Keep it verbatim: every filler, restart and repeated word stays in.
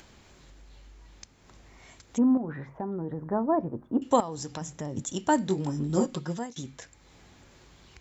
Ты можешь со мной разговаривать и паузу поставить, и подумай, мной поговорит.